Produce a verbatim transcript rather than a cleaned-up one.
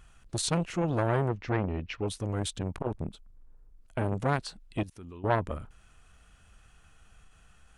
The central line of drainage was the most important, and that is the Lualaba.